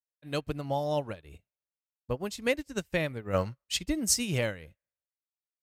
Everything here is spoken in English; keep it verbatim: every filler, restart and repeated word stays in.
hadn't opened them all already. But when she made it to the family room, she didn't see Harry.